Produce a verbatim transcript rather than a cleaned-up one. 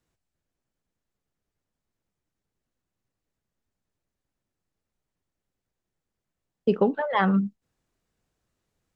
Thì cũng phải làm.